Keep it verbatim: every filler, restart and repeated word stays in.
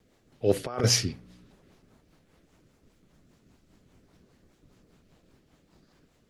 o Farsi.